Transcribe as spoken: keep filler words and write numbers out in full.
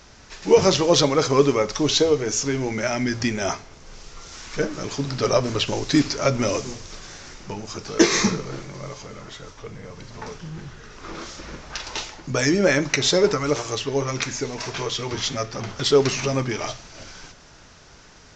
הוא אחשוורוש המולך בהודו ועד כה שבע ועשרים ומאה מדינה. כן, מלכות גדולה ומשמעותית עד מאוד. ברוך אתה אלוהינו מלך העולם אשר הכל נהיה בדברו. בימים ההם כשבט המלך אחשוורוש על כיסא מלכותו אשר בשנת אשר בשושן הבירה.